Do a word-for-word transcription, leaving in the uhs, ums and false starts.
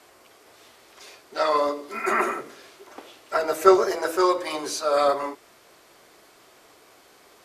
Now, uh, in, the Phil in the Philippines, um,